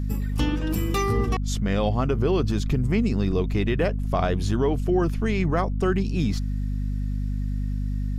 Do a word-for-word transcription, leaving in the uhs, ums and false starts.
Smale Honda Village is conveniently located at five zero four three Route thirty East,